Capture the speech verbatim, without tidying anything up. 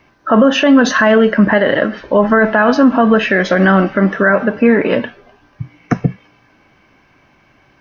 Publishing was highly competitive; over a thousand publishers are known from throughout the period.